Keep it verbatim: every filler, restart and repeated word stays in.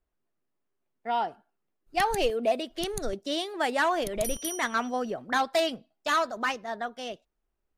Rồi, dấu hiệu để đi kiếm ngựa chiến và dấu hiệu để đi kiếm đàn ông vô dụng. Đầu tiên, cho tụi bay từ đâu kia.